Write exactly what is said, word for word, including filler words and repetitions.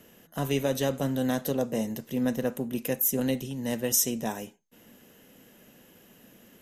Aveva già abbandonato la band prima della pubblicazione di "Never Say Die".